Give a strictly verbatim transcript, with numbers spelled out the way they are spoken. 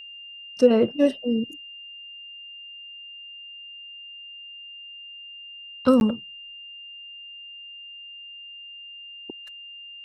对，就是嗯。